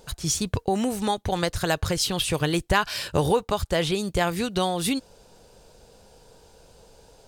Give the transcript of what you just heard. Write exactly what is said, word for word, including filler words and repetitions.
participe au mouvement pour mettre la pression sur l'État. Reportage et interview dans une